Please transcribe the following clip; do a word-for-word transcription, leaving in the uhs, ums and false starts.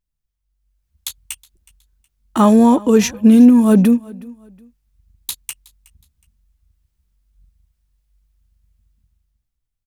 Àwọn oṣù nínú ọdún.